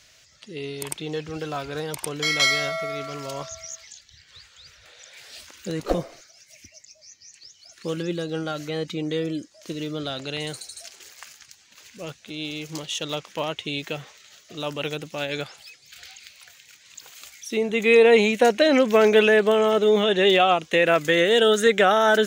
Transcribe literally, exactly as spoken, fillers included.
ਤੇ ਟੀਨੇ ਟੁੰਡੇ ਲੱਗ ਰਹੇ ਆ, ਫੁੱਲ ਵੀ ਲੱਗ ਗਿਆ ਤਕਰੀਬਨ ਵਾਵਾ। ਦੇਖੋ फुल भी लगन लग गए, टिंडे भी तकरीबन लग रहे हैं। बाकी माशाल्लाह कपाह ठीक आ, अल्लाह बरकत पाएगा। जिंदगी रही तो तेनू बंगले बना दूं, हजे यार तेरा बेरोजगार